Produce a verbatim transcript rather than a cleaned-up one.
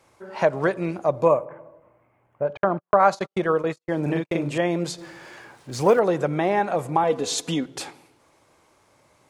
had written a book. That term prosecutor, at least here in the New King James, is literally the man of my dispute.